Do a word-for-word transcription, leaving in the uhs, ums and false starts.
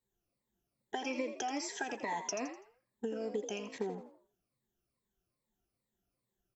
But if it does for the better, we will be thankful.